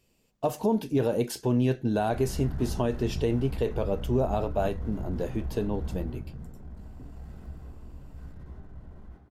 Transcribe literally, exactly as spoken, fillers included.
Aufgrund ihrer exponierten Lage sind bis heute ständig Reparaturarbeiten an der Hütte notwendig.